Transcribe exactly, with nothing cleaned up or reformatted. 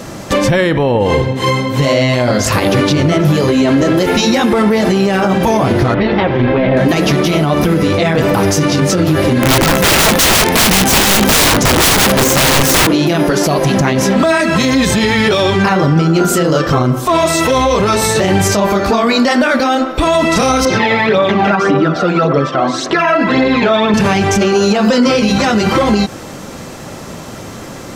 Table. There's hydrogen and helium, then lithium, beryllium, boron, carbon everywhere, nitrogen all through the air with oxygen so you can sodium for salty times, magnesium, aluminium, silicon, phosphorus, then sulfur, chlorine, then argon, potassium, calcium so you'll grow strong, scandium, titanium, vanadium, and chromium.